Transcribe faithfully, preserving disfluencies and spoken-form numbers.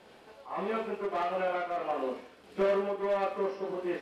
আমিও কিন্তু বাগান এলাকার মানুষ, জন্মদুয়া তোর শুভ